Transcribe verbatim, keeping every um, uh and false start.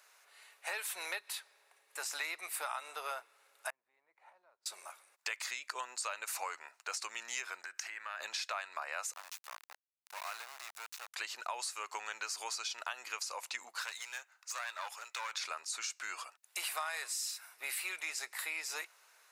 helfen mit, das Leben für andere ein wenig heller zu machen. Der Krieg und seine Folgen, das dominierende Thema in Steinmeiers Ansprache. Vor allem die wirtschaftlichen Auswirkungen des russischen Angriffs auf die Ukraine seien auch in Deutschland zu spüren. Ich weiß, wie viel diese Krise